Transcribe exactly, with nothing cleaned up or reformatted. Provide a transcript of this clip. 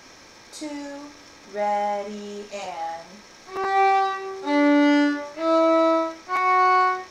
two, ready, and